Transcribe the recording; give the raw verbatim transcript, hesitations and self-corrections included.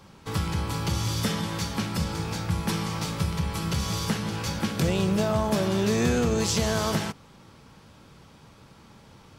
Ain't no illusion.